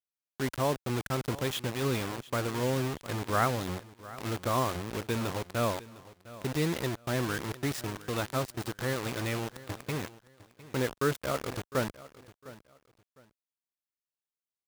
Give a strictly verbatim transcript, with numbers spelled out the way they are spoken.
recalled from the contemplation of Ilium by the rolling and growling of the gong within the hotel, the din and clamor increasing till the house was apparently unable to contain it, when it burst out of the front